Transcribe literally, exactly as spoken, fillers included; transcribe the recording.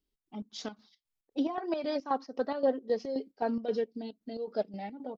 अच्छा। यार मेरे हिसाब से पता है अगर जैसे कम बजट में अपने को करना है ना तो